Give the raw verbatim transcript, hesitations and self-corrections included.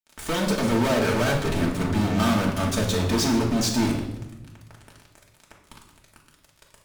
Friends of the rider laughed at him for being mounted on such a dizzy-looking steed.